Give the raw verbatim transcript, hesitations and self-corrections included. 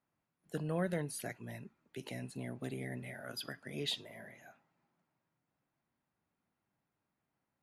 The northern segment begins near Whittier Narrows Recreation Area.